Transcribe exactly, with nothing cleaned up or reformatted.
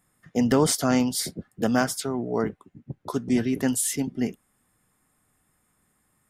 In those times, the masterwork could be written simply